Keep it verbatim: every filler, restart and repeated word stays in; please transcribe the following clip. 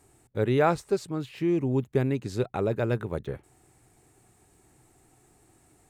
رِیاستس منٛز چھِ روٗد پیٚنٕکۍ زٕ الگ الگ وجہ۔